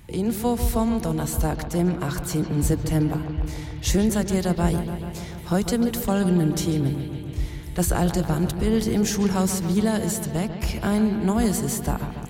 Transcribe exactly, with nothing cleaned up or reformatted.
Info vom Donnerstag, dem achtzehnten September. Schön seid ihr dabei. Heute mit folgenden Themen. Das alte Wandbild im Schulhaus Wieler ist weg, ein neues ist da.